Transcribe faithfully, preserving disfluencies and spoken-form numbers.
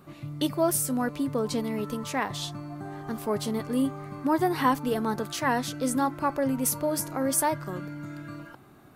equals to more people generating trash. Unfortunately, more than half the amount of trash is not properly disposed or recycled.